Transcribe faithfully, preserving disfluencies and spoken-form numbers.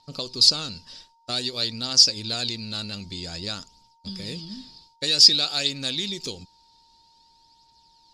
ang kautusan. Tayo ay nasa ilalim na ng biyaya. Okay? Mm-hmm. Kaya sila ay nalilito.